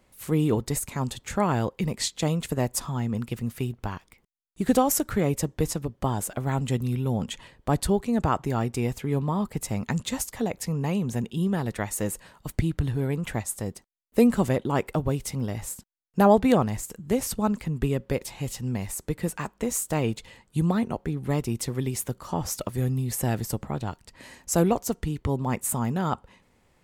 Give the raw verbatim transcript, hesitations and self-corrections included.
free or discounted trial in exchange for their time in giving feedback. You could also create a bit of a buzz around your new launch by talking about the idea through your marketing and just collecting names and email addresses of people who are interested. Think of it like a waiting list. Now, I'll be honest, this one can be a bit hit and miss because at this stage, you might not be ready to release the cost of your new service or product. So lots of people might sign up,